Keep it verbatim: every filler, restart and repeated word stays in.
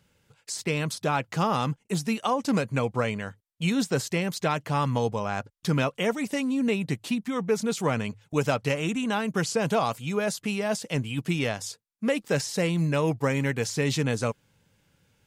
Stamps dot com is the ultimate no-brainer. Use the Stamps dot com mobile app to mail everything you need to keep your business running with up to eighty-nine percent off U S P S and U P S. Make the same no-brainer decision as a